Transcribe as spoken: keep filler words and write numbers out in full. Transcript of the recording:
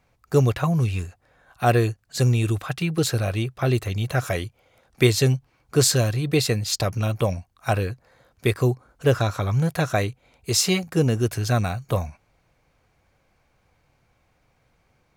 गोमोथाव नुयो आरो जोंनि रुफाथि बोसोरारि फालिथायनि थाखाय बेजों गोसोआरि बेसेन सिथाबना दं आरो बेखौ रोखा खालामनो थाखाय एसे गोनो-गोथो जाना दं।